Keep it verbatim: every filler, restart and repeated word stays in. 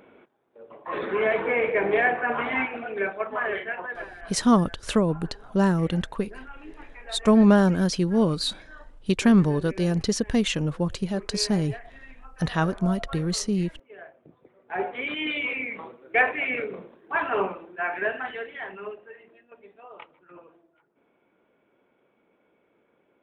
His heart throbbed, loud and quick. Strong man as he was, he trembled at the anticipation of what he had to say and how it might be received.